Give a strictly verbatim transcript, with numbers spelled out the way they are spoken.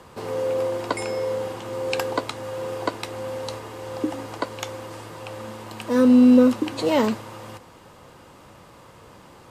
Um, yeah.